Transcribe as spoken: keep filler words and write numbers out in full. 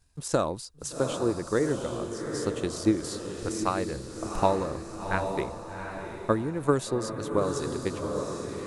themselves, especially the greater gods, such as Zeus, Poseidon, Apollo, Aphi, are universals as well as individual.